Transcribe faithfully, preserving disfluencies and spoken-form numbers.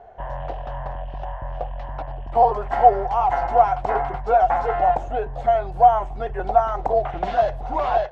Go to school, I strap with the best. If I spit ten rhymes, nigga, nine gon' connect.